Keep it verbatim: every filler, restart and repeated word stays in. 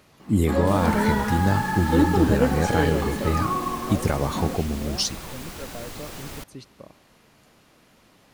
Llegó a Argentina huyendo de la guerra europea y trabajó como músico.